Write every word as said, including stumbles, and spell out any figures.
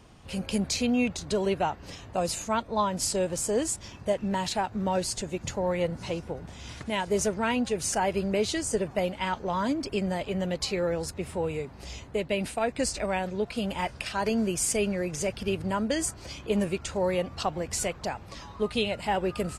can continue to deliver those frontline services that matter most to Victorian people. Now, there's a range of saving measures that have been outlined in the in the materials before you. They've been focused around looking at cutting the senior executive numbers in the Victorian public sector, looking at how we can